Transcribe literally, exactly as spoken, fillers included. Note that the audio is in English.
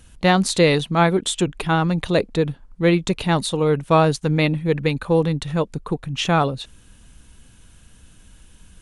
Downstairs, Margaret stood calm and collected, ready to counsel or advise the men who had been called in to help the cook and Charlotte.